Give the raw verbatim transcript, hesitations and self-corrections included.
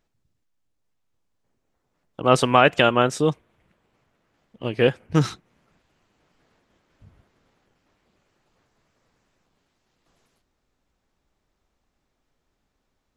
Also Might Guy meinst du? Okay.